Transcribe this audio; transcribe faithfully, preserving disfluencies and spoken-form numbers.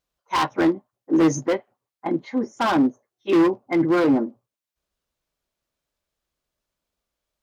Catherine, Elizabeth, and two sons, Hugh and William.